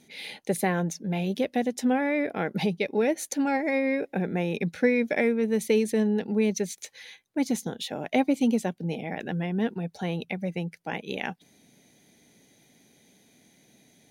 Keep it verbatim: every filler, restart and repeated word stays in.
The sounds may get better tomorrow, or it may get worse tomorrow, or it may improve over the season. We're just, we're just not sure. Everything is up in the air at the moment. We're playing everything by ear.